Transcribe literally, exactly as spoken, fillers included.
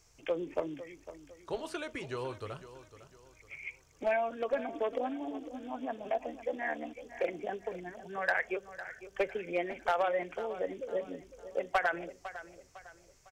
¿Cómo se le pilló, doctora? Bueno, lo que nosotros nos, nos llamó la atención era la insistencia en poner un horario que si bien estaba dentro del, del, del parámetro